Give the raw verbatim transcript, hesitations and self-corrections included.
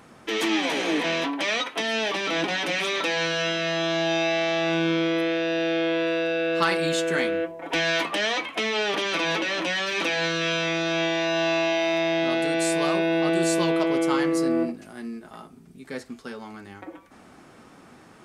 High E string. I'll do it slow. I'll do it slow a couple of times, and, and um, you guys can play along on there.